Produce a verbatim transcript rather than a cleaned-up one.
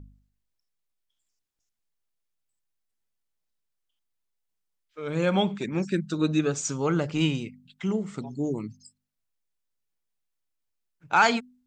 هي ممكن ممكن تكون دي، بس بقول لك ايه، كلو في الجون. ايوه.